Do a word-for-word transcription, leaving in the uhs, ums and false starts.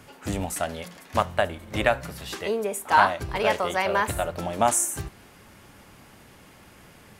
藤本さんにまったりリラックスしていいんですか、はい、ありがとうございます。答えていただけたらと思います。